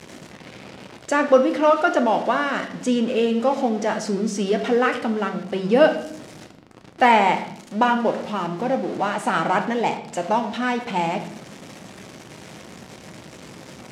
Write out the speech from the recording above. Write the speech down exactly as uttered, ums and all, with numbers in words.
จากบทวิเคราะห์ก็จะบอกว่าจีนเองก็คงจะสูญเสียพละกำลังไปเยอะแต่บางบทความก็ระบุว่าสหรัฐนั่นแหละจะต้องพ่ายแพ้